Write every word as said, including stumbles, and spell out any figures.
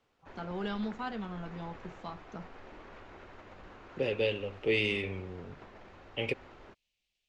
Lo volevamo fare ma non l'abbiamo più fatta. Beh, bello. Poi mh, anche